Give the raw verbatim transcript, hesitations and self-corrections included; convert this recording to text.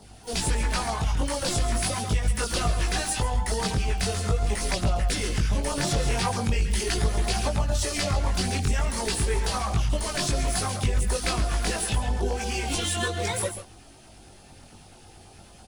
Say, uh, I wanna show you some gangsta love. This homeboy here just looking for love. Yeah, I wanna show you how we make it look. I wanna show you how we bring it down, Jose. Uh, I wanna show you some gangsta love. This homeboy here just looking for love.